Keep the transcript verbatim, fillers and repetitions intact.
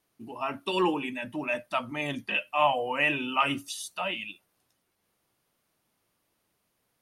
Siinkohal oluline tuletab meelde A O L Lifestyle.